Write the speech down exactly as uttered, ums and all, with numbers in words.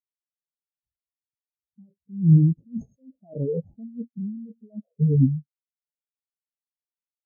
Оценить хорошему или плохому.